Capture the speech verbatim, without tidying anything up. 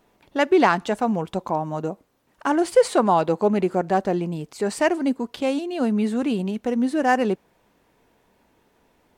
La bilancia fa molto comodo. Allo stesso modo, come ricordato all'inizio, servono i cucchiaini o i misurini per misurare le